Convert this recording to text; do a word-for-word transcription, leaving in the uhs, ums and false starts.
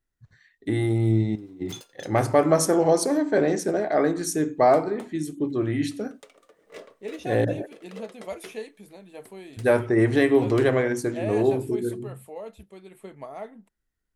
E mas Padre Marcelo Rossi é uma referência, né? Além de ser padre, fisiculturista, Ele já teve, ele já teve vários shapes, né? Ele já foi, já teve, já já, engordou, já emagreceu de é, já novo. foi super Tudo. forte, depois ele foi magro.